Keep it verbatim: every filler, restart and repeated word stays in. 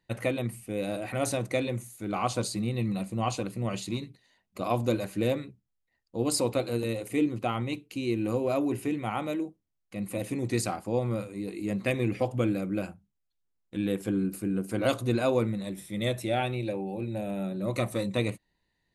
اتكلم في احنا مثلا نتكلم في العشر سنين اللي من ألفين وعشرة ل ألفين وعشرين كافضل الافلام. وبص هو طل- فيلم بتاع ميكي اللي هو اول فيلم عمله كان في ألفين وتسعة، فهو م- ينتمي للحقبه اللي قبلها، اللي في ال- في ال- في العقد الاول من الفينات، يعني لو قلنا لو هو كان في انتاج.